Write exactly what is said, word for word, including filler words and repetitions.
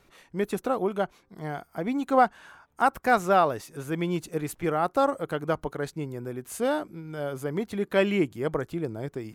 Медсестра Ольга Овинникова отказалась заменить респиратор, когда покраснение на лице заметили коллеги и обратили на это